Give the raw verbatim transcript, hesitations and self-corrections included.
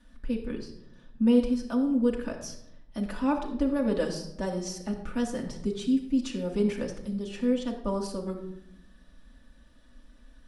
papers, made his own woodcuts, and carved the reredos that is at present the chief feature of interest in the church at Bolsover.